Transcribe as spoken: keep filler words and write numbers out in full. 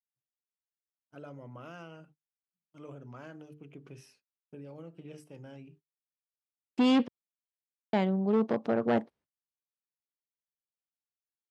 a la mamá, a los hermanos, porque pues sería bueno que ellos estén ahí. Sí, crear un grupo por WhatsApp.